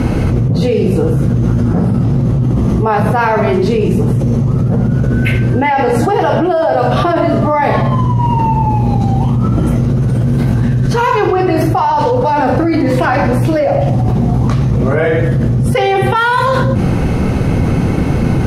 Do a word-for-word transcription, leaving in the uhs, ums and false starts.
Jesus. My sorry Jesus. Now the sweat of blood upon his brow. Talking with his father while the three disciples slept. Right. Saying, Father,